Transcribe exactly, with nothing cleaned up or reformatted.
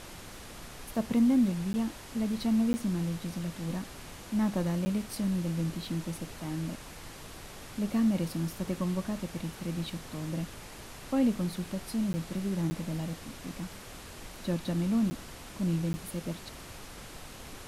Sta prendendo il via la diciannovesima legislatura, nata dalle elezioni del venticinque settembre. Le Camere sono state convocate per il tredici ottobre, poi le consultazioni del Presidente della Repubblica, Giorgia Meloni con il ventisei per cento.